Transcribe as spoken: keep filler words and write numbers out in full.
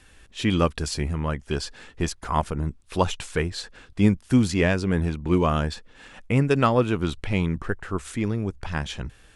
She loved to see him like this, his confident, flushed face, the enthusiasm in his blue eyes, and the knowledge of his pain pricked her feeling with passion.